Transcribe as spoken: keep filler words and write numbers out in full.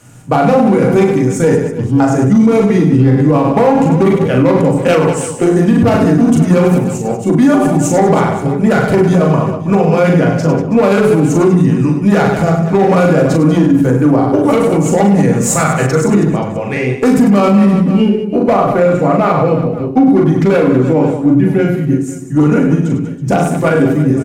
But now we are thinking, say, mm-hmm. as a human being, mm-hmm. you are bound to make a lot of errors. So the deeper they do to be helpful, so be helpful so bad. Near Kebiyama, no man their child, no helpful from you, near Cat, no man their child, near Defendewa, who helpful from me and son, and just with my money. Eighty man, who bad parents were now home, who could declare results with different figures. You are not need to justify the figures.